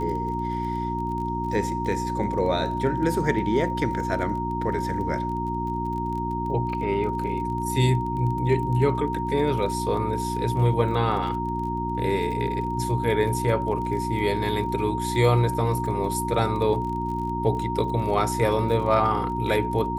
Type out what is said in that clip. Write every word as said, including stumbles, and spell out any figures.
tesis, tesis comprobada. Yo le sugeriría que empezaran por ese lugar. Ok, ok. Sí, yo, yo creo que tienes razón. Es, es muy buena eh, sugerencia, porque si bien en la introducción estamos que mostrando un poquito como hacia dónde va la, hipo-